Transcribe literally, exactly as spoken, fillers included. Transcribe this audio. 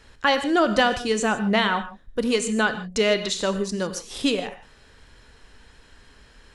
I have no doubt he is out now, but he has not dared to show his nose here.